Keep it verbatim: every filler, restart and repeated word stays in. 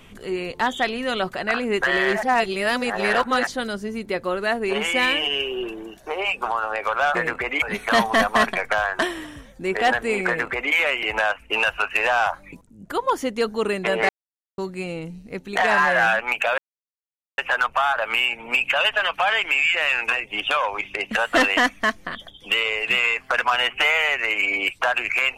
Eh, ha salido en los canales de televisión, le da mi Leroma, yo no sé si te acordás de sí, esa. Sí, sí, como no me acordaba de peluquería, dejamos una marca acá en, Dejaste... en la peluquería y en la, en la sociedad. ¿Cómo se te ocurren tantas cosas? Eh, Explícame. Nada, mi cabeza no para, mi, mi cabeza no para y mi vida en reality show, ¿viste? Trato de, de, de permanecer y estar vigente